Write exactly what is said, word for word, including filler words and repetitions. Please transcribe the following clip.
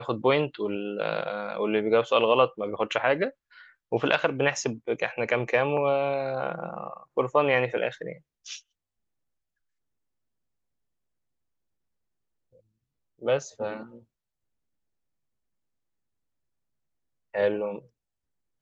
بياخد بوينت، وال... واللي بيجاوب سؤال غلط ما بياخدش حاجة. وفي الآخر بنحسب احنا كام كام و فور فن يعني في الآخر يعني. بس ف حلو.